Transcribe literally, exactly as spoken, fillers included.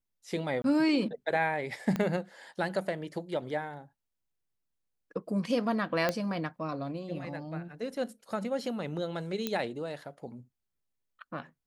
เชียงใหม่เฮ้ยก็ได้ร้านกาแฟมีทุกหย่อมย่ากรุงเทพว่าหนักแล้วเชียงใหม่หนักกว่าเหรอนี่เชียงใหม่อ๋อหนักกว่าด้วยความที่ว่าเชียงใหม่เมืองมันไม่ได้ใหญ่ด้วยครับผมค่ะ